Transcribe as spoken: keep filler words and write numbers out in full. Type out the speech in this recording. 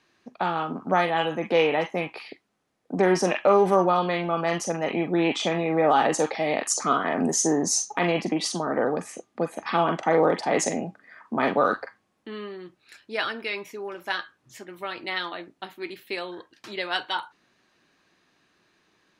um, right out of the gate. I think there's an overwhelming momentum that you reach and you realize, okay, it's time. This is, I need to be smarter with, with how I'm prioritizing my work. Mm. Yeah, I'm going through all of that sort of right now. I, I really feel, you know, at that